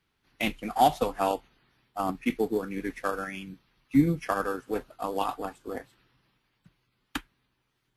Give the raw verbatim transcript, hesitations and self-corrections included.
and can also help um, people who are new to chartering do charters with a lot less risk.